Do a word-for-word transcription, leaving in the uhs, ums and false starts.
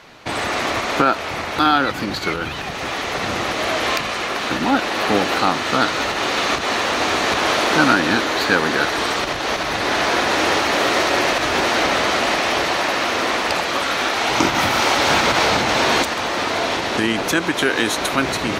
But uh, I've got things to do. So I might walk past that. Don't know yet. See how we go. The temperature is twenty